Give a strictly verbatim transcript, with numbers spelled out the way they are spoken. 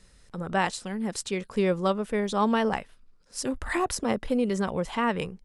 I'm a bachelor and have steered clear of love affairs all my life, so perhaps my opinion is not worth having.